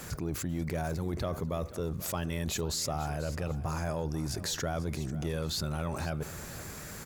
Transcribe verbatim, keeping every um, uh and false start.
for you guys, and we talk about the financial side. I've got to buy all these extravagant gifts, and I don't have it.